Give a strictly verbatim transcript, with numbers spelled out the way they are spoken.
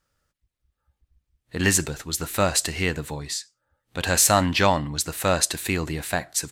Elizabeth was the first to hear the voice, but her son John was the first to feel the effects of